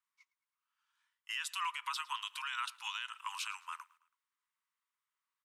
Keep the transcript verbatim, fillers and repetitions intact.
Y esto es lo que pasa cuando tú le das poder a un ser humano.